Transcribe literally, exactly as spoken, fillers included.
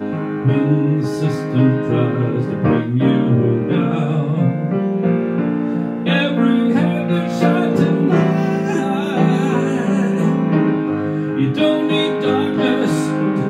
When the system tries to bring you down, every hand is shot tonight. You don't need darkness to